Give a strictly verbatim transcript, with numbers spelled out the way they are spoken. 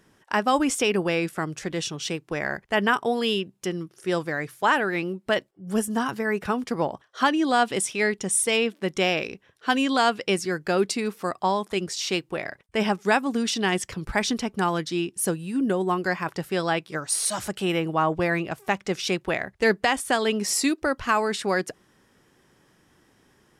I've always stayed away from traditional shapewear that not only didn't feel very flattering, but was not very comfortable. Honeylove is here to save the day. Honeylove is your go-to for all things shapewear. They have revolutionized compression technology, so you no longer have to feel like you're suffocating while wearing effective shapewear. Their best-selling Super Power Shorts